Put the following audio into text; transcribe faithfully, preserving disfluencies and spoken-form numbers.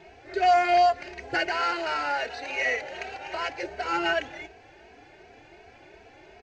जो सदा चाहिए पाकिस्तान